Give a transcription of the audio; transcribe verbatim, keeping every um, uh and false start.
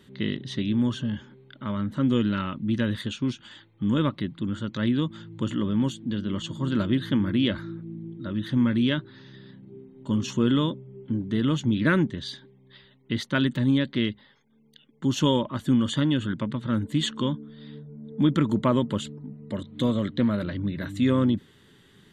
que seguimos eh, avanzando en la vida de Jesús nueva que tú nos has traído, pues lo vemos desde los ojos de la Virgen María. La Virgen María, consuelo de los migrantes. Esta letanía que puso hace unos años el Papa Francisco, muy preocupado pues por todo el tema de la inmigración y